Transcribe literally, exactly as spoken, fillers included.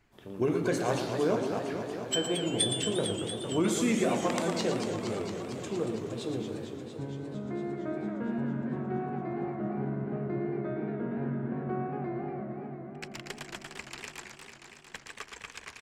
월급까지 다 주고요? 팔백이면 엄청나는 거죠. 월 수입이 아파트 한 채 엄청나는 거 하시는 거예요.